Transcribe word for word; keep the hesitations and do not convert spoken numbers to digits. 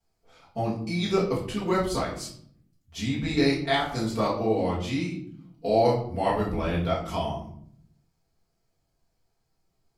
on either of two websites, G B A Athens dot org or marvin bland dot com.